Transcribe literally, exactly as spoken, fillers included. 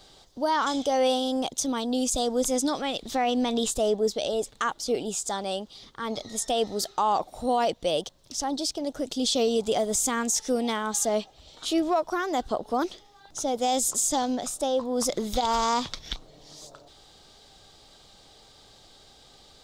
Where I'm going to my new stables, there's not many, very many stables, but it is absolutely stunning, and the stables are quite big. So I'm just going to quickly show you the other sand school now. So should we walk around there, Popcorn? So there's some stables there.